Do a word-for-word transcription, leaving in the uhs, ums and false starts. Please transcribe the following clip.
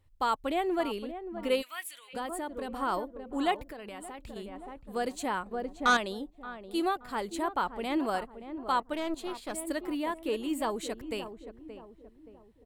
पापण्यांवरील Graves रोगाचा प्रभाव उलट करण्यासाठी वरच्या आणि किंवा खालच्या पापण्यांवर पापण्यांची शस्त्रक्रिया केली जाऊ शकते.